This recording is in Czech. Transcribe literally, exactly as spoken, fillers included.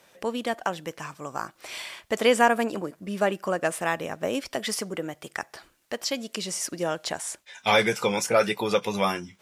povídat Alžběta Havlová. Petr je zároveň i můj bývalý kolega z Rádia Wave, takže si budeme tykat. Petře, díky, že jsi udělal čas. Ahoj Bětko, moc krát děkuju za pozvání.